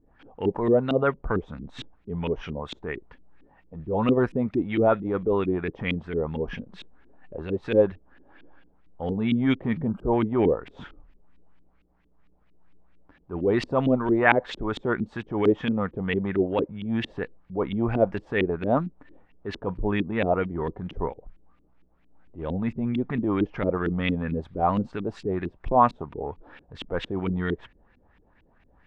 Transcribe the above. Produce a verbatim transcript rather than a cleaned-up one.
over another person's emotional state. And don't ever think that you have the ability to change their emotions. As I said, only you can control yours. The way someone reacts to a certain situation, or to maybe to what you say, what you have to say to them, is completely out of your control. The only thing you can do is try to remain in as balanced of a state as possible, especially when you're